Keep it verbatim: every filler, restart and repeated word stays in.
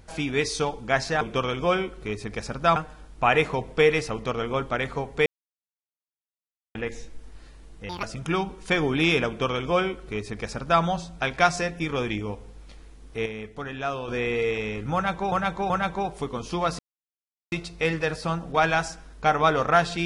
Beso, Gaya, autor del gol, que es el que acertamos. Parejo, Pérez, autor del gol, Parejo, Pérez, el ex eh, Racing Club. Fegulí, el autor del gol, que es el que acertamos. Alcácer y Rodrigo. Eh, por el lado del Mónaco, Mónaco, Mónaco fue con Subasic, Elderson, Wallace, Carvalho, Raji,